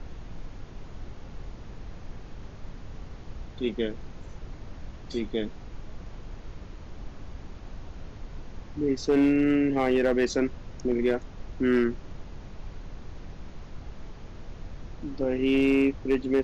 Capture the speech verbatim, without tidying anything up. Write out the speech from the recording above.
ठीक है, ठीक है। बेसन, हाँ ये रहा बेसन, मिल गया। हम्म। दही फ्रिज में